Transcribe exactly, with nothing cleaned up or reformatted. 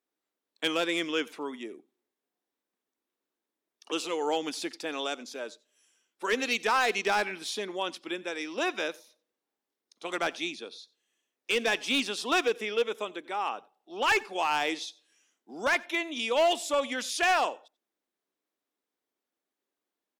and letting him live through you. Listen to what Romans six, ten, eleven says. For in that he died, he died unto the sin once, but in that he liveth, talking about Jesus, in that Jesus liveth, he liveth unto God. Likewise, reckon ye also yourselves